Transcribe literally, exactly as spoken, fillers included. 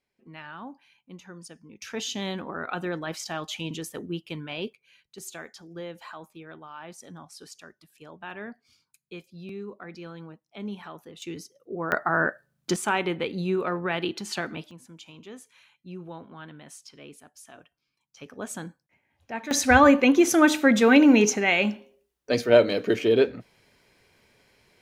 now in terms of nutrition or other lifestyle changes that we can make to start to live healthier lives and also start to feel better. If you are dealing with any health issues or are decided that you are ready to start making some changes, you won't want to miss today's episode. Take a listen. Doctor Cirelli, thank you so much for joining me today. Thanks for having me. I appreciate it.